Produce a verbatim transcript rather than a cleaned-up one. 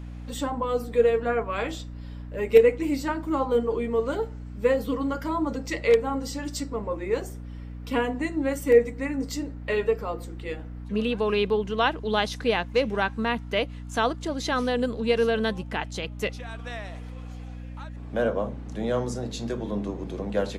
düşen bazı görevler var. E, gerekli hijyen kurallarına uymalı ve zorunda kalmadıkça evden dışarı çıkmamalıyız. Kendin ve sevdiklerin için evde kal Türkiye. Milli voleybolcular Ulaş Kıyak ve Burak Mert de sağlık çalışanlarının uyarılarına dikkat çekti. Merhaba, dünyamızın içinde bulunduğu bu durum gerçekten